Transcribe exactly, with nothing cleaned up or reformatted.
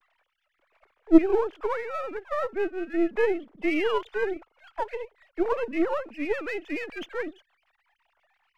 You know what's going on in the car business these days? D L City. Okay, you want a deal on G M A C interest rates?